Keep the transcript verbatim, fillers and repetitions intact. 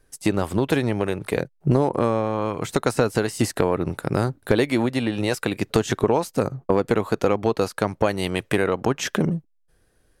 на внутреннем рынке. Ну, э, что касается российского рынка, да, коллеги выделили несколько точек роста. Во-первых, это работа с компаниями-переработчиками.